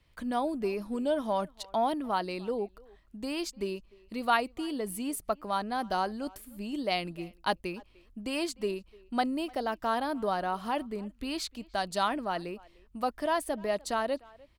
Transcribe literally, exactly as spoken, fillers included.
ਲਖਨਊ ਦੇ ਹੁਨਰ ਹਾਟ 'ਚ ਆਉਣ ਵਾਲੇ ਲੋਕ ਦੇਸ਼ ਦੇ ਰਵਾਇਤੀ ਲਜ਼ੀਜ਼ ਪਕਵਾਨਾਂ ਦਾ ਲੁਤਫ ਵੀ ਲੈਣਗੇ ਅਤੇ ਦੇਸ਼ ਦੇ ਮੰਨੇ ਕਲਾਕਾਰਾਂ ਦੁਆਰਾ ਹਰ ਦਿਨ ਪੇਸ਼ ਕੀਤਾ ਜਾਣ ਵਾਲੇ ਵੱਖਰਾ ਸੱਭਿਆਚਾਰਕ